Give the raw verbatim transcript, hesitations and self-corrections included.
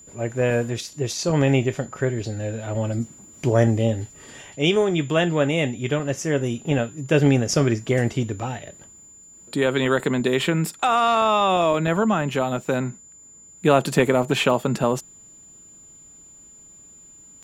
Like the there's there's so many different critters in there that I want to blend in. And even when you blend one in, you don't necessarily, you know, it doesn't mean that somebody's guaranteed to buy it. Do you have any recommendations? Oh, never mind, Jonathan. You'll have to take it off the shelf and tell us.